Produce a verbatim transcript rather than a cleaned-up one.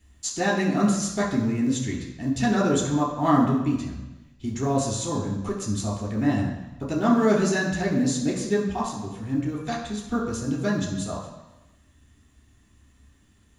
standing unsuspectingly in the street, and ten others come up armed and beat him. He draws his sword and quits himself like a man, but the number of his antagonists makes it impossible for him to effect his purpose and avenge himself.